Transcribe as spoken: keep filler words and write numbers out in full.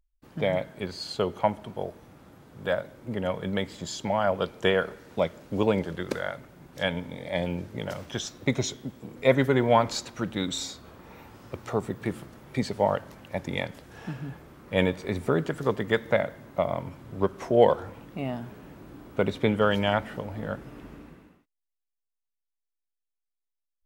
that is so comfortable that, you know, it makes you smile that they're like willing to do that. And, and you know, just because everybody wants to produce a perfect piece of art at the end. Mm-hmm. And it's, it's very difficult to get that um, rapport. Yeah. But it's been very natural here.